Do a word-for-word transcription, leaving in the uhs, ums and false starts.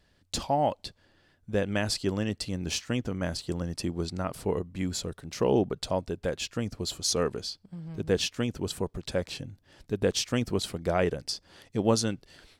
taught that masculinity and the strength of masculinity was not for abuse or control, but taught that that strength was for service, mm-hmm. that that strength was for protection, that that strength was for guidance. It wasn't,